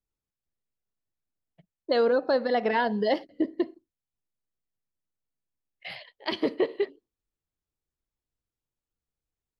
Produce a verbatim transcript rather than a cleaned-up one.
L'Europa è bella grande.